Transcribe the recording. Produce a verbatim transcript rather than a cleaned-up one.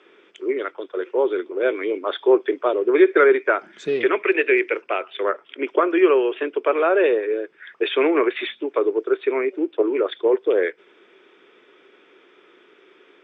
lui mi racconta le cose del governo, io ascolto, imparo. Devo dirti la verità, sì. che non prendetevi per pazzo, ma quando io lo sento parlare eh, e sono uno che si stufa dopo tre secondi di tutto, lui lo ascolto e